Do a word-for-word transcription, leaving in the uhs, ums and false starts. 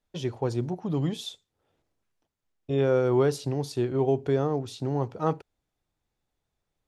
J'ai croisé beaucoup de Russes. Et euh, ouais, sinon c'est européen ou sinon un peu, un peu